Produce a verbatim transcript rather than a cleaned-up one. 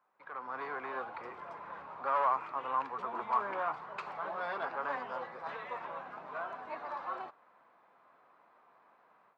கடை மாதிரி வெளியில் இருக்குது. காவா அதெல்லாம் போட்டு கொடுப்பாங்க. கடை இதாக இருக்குது.